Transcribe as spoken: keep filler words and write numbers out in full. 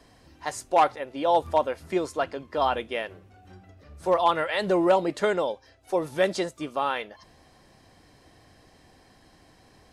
has sparked and the All-Father feels like a god again. For honor and the realm eternal, for vengeance divine,